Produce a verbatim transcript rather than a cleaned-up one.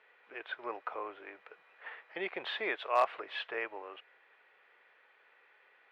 it's a little cozy, but and you can see it's awfully stable. Those